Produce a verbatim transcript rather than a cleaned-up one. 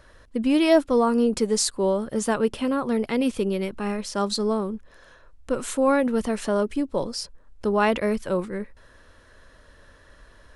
The beauty of belonging to this school is that we cannot learn anything in it by ourselves alone, but for and with our fellow pupils, the wide earth over.